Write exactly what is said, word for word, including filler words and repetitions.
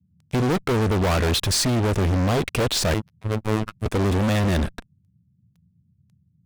He looked over the waters to see whether he might catch sight of a boat with a little man in it.